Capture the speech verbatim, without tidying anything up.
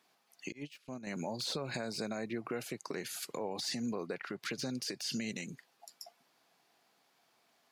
Each phoneme also has an ideographic glyph or symbol that represents its meaning.